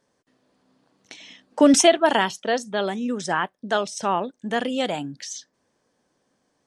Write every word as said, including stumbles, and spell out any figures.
Conserva rastres de l'enllosat del sòl de rierencs.